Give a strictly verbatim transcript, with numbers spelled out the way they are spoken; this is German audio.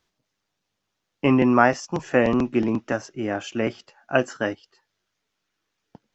In den meisten Fällen gelingt das eher schlecht als recht.